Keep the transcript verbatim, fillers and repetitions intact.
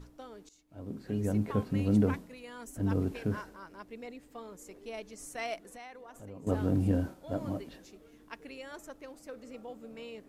I look through the uncut in the window and know the truth. I don't love living here that much.